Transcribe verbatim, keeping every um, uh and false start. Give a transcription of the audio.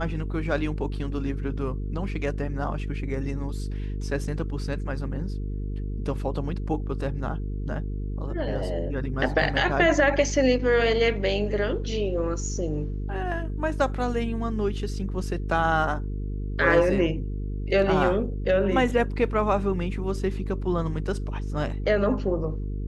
imagino que eu já li um pouquinho do livro do... Não cheguei a terminar, acho que eu cheguei ali nos sessenta por cento mais ou menos. Então falta muito pouco pra eu terminar, né? É, já li mais ape- apesar que esse livro ele é bem grandinho, assim. É, mas dá pra ler em uma noite assim que você tá... Ah, exemplo, eu li. Eu li ah, um, eu li. Mas é porque provavelmente você fica pulando muitas partes, não é? Eu não pulo.